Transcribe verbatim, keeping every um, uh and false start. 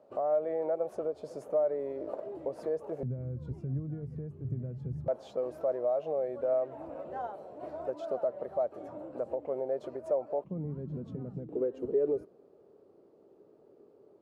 Ali nadam se da će se stvari osvijestiti, da će se ljudi osvijestiti, da će shvatiti što je u stvari važno i da, da će to tako prihvatiti. Da pokloni neće biti samo pokloni, već da će imati neku veću vrijednost.